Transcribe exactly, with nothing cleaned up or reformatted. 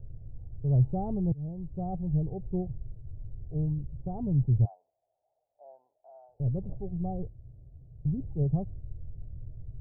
dat wij samen met hen 's avonds hen opzocht om samen te zijn. En uh, ja, dat is volgens mij niet het hart